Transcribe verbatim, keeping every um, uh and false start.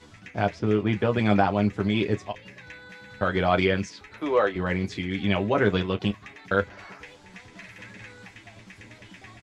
Absolutely. Building on that one, for me, it's target audience. Who are you writing to? You know, what are they looking for?